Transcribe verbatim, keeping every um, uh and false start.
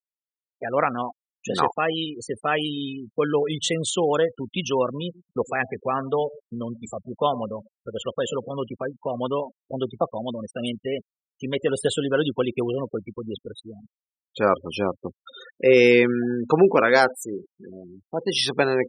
E allora no. Cioè no. se fai se fai quello il censore tutti i giorni, lo fai anche quando non ti fa più comodo, perché se lo fai solo quando ti fa comodo, quando ti fa comodo, onestamente ti metti allo stesso livello di quelli che usano quel tipo di espressione. Certo, certo. E, comunque ragazzi, fateci sapere nelle,